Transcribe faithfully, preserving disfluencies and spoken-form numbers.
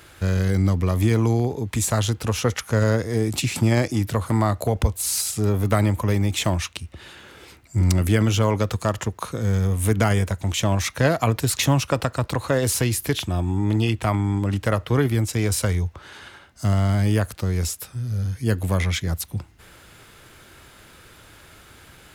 Nobla. Wielu pisarzy troszeczkę ciśnie i trochę ma kłopot z wydaniem kolejnej książki. Wiemy, że Olga Tokarczuk wydaje taką książkę, ale to jest książka taka trochę eseistyczna, mniej tam literatury, więcej eseju. Jak to jest? Jak uważasz, Jacku?